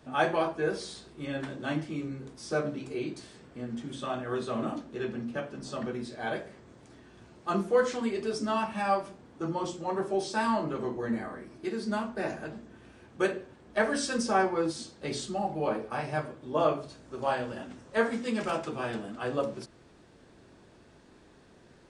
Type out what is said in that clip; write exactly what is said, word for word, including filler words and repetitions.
I bought this in nineteen seventy-eight in Tucson, Arizona. It had been kept in somebody's attic. Unfortunately, it does not have the most wonderful sound of a Guarneri. It is not bad, but ever since I was a small boy, I have loved the violin. Everything about the violin, I love this.